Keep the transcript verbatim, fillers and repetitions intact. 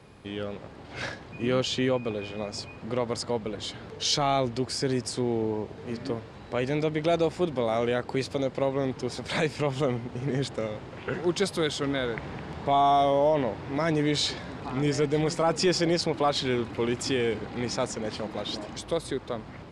I, ono, i još i obeleže nas, grobarska obeleže. Šal, duksericu i to. Pa idem da bi gledao fudbal, ali ako ispadne problem, tu se pravi problem i ništa. Učestvuješ u neredu? Pa ono, manje više. Ni za demonstracije se nismo plašili od policije, ni sad se nećemo plašiti. Što si u tom?